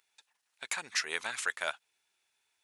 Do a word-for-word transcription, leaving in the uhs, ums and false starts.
a country of Africa.